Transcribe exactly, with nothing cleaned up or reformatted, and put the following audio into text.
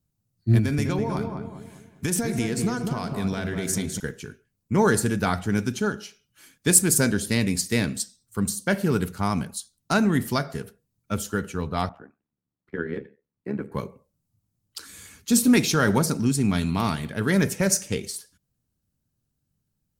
And then they go on. This idea is not taught in Latter-day Saint scripture, nor is it a doctrine of the church. This misunderstanding stems from speculative comments, unreflective of scriptural doctrine. Period. End of quote. Just to make sure I wasn't losing my mind, I ran a test case